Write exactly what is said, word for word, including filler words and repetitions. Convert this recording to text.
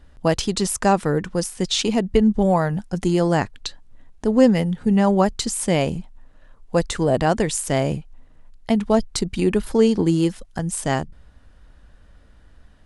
What he discovered was that she had been born of the elect, the women who know what to say, what to let others say, and what to beautifully leave unsaid.